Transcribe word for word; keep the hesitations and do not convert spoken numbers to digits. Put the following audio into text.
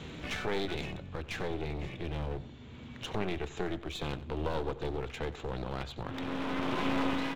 trading are trading, you know, twenty to thirty percent below what they would have traded for in the last market.